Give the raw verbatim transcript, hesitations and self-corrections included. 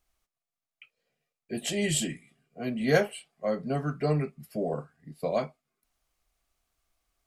It's easy, and yet I've never done it before, he thought.